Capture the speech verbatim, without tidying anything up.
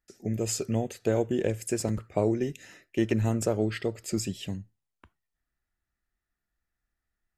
um das Nordderby F C Sankt Pauli gegen Hansa Rostock zu sichern.